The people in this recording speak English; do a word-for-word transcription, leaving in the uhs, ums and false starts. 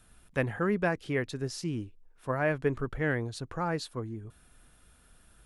Then hurry back here to the sea, for I have been preparing a surprise for you."